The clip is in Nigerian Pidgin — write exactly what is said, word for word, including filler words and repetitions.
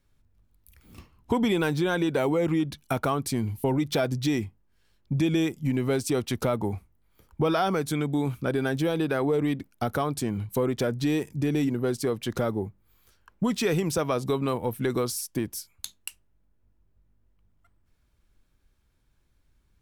Who be the Nigerian leader wey read accounting for Richard J. Dele University of Chicago? Bola Ahmed Tinubu na the Nigerian leader wey read accounting for Richard J. Dele University of Chicago. Which year him serve as governor of Lagos State?